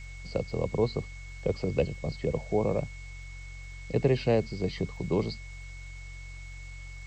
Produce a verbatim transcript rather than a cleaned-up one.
касаться вопросов, как создать атмосферу хоррора. Это решается за счет художеств,